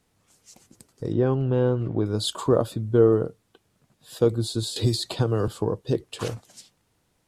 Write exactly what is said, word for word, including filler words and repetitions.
A young man with a scruffy beard focuses his camera for a picture.